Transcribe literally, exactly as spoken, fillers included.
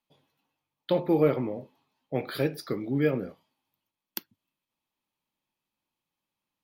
temporairement en Crète comme gouverneur.